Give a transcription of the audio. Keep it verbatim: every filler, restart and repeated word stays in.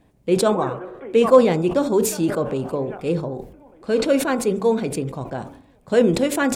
李莊話：被告人亦都好似個被告，幾好。佢推翻證供係正確㗎，佢唔推翻